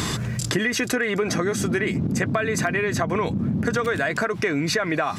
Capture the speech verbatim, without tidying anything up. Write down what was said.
길리 슈트를 입은 저격수들이 재빨리 자리를 잡은 후 표적을 날카롭게 응시합니다.